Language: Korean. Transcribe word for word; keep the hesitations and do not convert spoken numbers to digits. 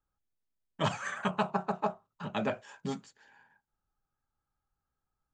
아, 나,